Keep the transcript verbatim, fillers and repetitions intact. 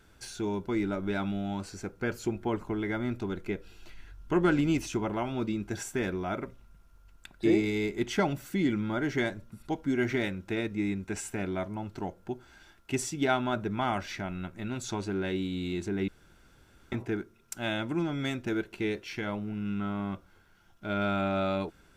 Adesso poi l'abbiamo, si è perso un po' il collegamento perché proprio all'inizio parlavamo di Interstellar. Sì. E, e c'è un film recente, un po' più recente eh, di Interstellar, non troppo, che si chiama The Martian, e non so se lei, se lei eh, è venuto in mente perché c'è un uh,